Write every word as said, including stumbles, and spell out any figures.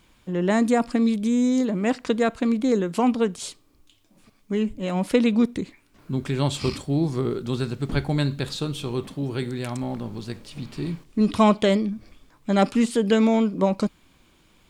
Le lundi après-midi, le mercredi après-midi et le vendredi. Oui, et on fait les goûters. Donc les gens se retrouvent, vous êtes à peu près combien de personnes se retrouvent régulièrement dans vos activités ? Une trentaine. On a plus de monde. Bon, quand